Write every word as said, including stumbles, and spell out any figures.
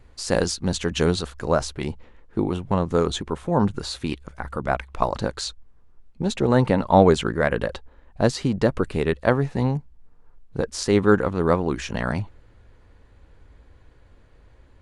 says Mister Joseph Gillespie, who was one of those who performed this feat of acrobatic politics. Mister Lincoln always regretted it, as he deprecated everything that savored of the revolutionary.